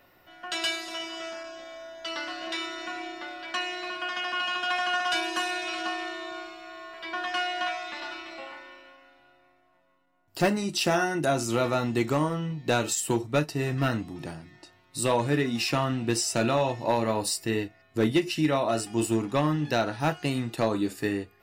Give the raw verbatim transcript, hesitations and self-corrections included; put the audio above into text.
تنی چند از روندگان در صحبت من بودند. ظاهر ایشان به صلاح آراسته و یکی را از بزرگان در حق این طایفه